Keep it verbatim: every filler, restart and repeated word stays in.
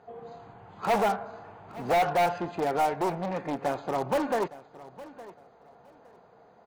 خدا ذات داسې چې هغه ډېر مینه کوي تاسو سره، بل دی